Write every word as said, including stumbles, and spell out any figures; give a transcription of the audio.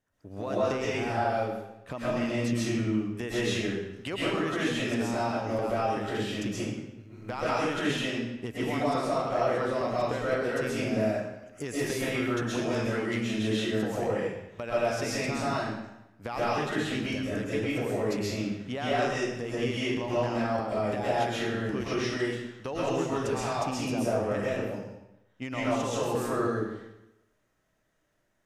what, what they have coming into this year. Gilbert, Gilbert Christian is not no Valley Christian team. Valley, Valley Christian, if you, if you want to talk about Arizona College Prep, they're a team that is favored to win their region this year in four A. But at, but at the same time, Valley, Valley Christian beat them. They beat the four A team. Yeah, yeah they, they, they get blown out by Thatcher and Push Ridge. Those, Those were the top teams that were ahead of them. You know, you know so for